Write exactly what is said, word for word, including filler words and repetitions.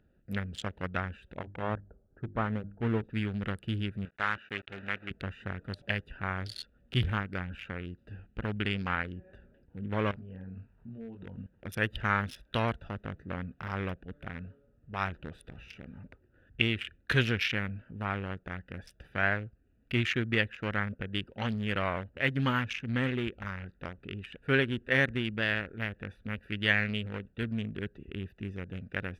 Nem szakadást akart, csupán egy kolokviumra kihívni társait, hogy megvitassák az egyház kihágásait, problémáit, hogy valamilyen módon az egyház tarthatatlan állapotán változtassanak. És közösen vállalták ezt fel, későbbiek során pedig annyira egymás mellé álltak, és főleg itt Erdélyben lehet ezt megfigyelni, hogy több mint öt évtizeden keresztül